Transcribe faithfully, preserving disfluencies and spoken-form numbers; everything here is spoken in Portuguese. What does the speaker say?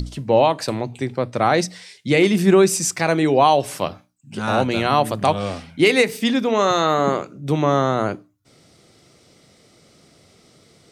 kickbox há muito tempo atrás. E aí ele virou esses cara meio alfa, ah, homem tá. alfa e tal. Oh. E ele é filho de uma... De uma...